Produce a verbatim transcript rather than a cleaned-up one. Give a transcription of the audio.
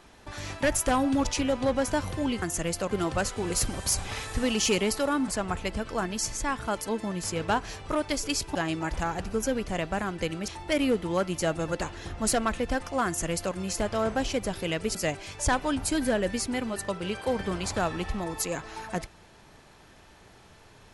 რაც დაუმორჩილებლობას და ხულიგანს რესტორნობას გულისხმობს. თბილისში რესტორან მოსამართლეთა კლანის საახალწლო ღონისძიება პროტესტის გაიმართა. ადგილზე ვითარება რამდენიმე პერიოდულად იძაბებოდა. მოსამართლეთა კლანს რესტორნის დატოვება შეძახილების ზე საპოლიციო ძალების მიერ მოწყობილი კორდონის გავლით მოუწია.